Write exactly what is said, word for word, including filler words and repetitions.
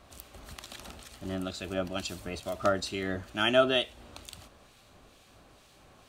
And then it looks like we have a bunch of baseball cards here. Now I know that